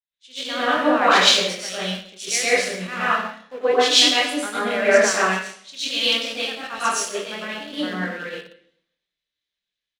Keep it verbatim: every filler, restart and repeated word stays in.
She did not know why she was explained, she scarcely knew how, but when she met his unembarrassed eyes, she began to think that possibly it might be Marguerite.